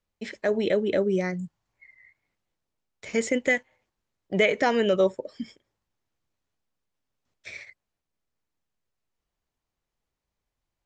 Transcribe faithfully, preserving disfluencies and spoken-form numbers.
قوي قوي قوي يعني. تحس انت ده طعم النظافة.